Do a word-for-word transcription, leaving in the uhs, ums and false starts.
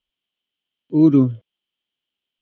Uru